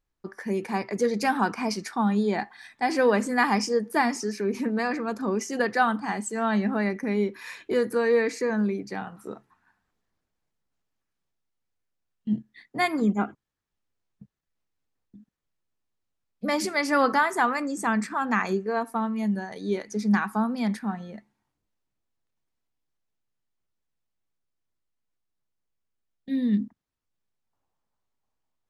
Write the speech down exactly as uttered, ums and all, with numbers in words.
可以开，就是正好开始创业，但是我现在还是暂时属于没有什么头绪的状态，希望以后也可以越做越顺利这样子。嗯，那你的，没事没事，我刚刚想问你想创哪一个方面的业，就是哪方面创业？嗯